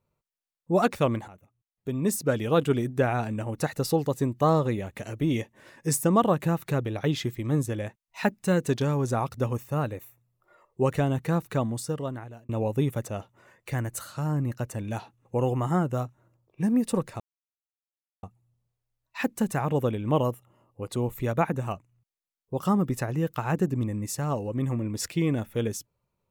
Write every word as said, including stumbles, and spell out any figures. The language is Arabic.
وأكثر من هذا، بالنسبة لرجل ادعى أنه تحت سلطة طاغية كأبيه، استمر كافكا بالعيش في منزله حتى تجاوز عقده الثالث، وكان كافكا مصراً على أن وظيفته كانت خانقة له، ورغم هذا لم يتركها حتى تعرض للمرض وتوفي بعدها. وقام بتعليق عدد من النساء ومنهم المسكينة فيليس